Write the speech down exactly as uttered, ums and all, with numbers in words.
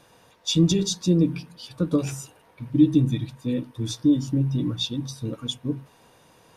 Шинжээчдийн нэг Хятад улс гибридийн зэрэгцээ түлшний элементийн машинд сонирхож буй.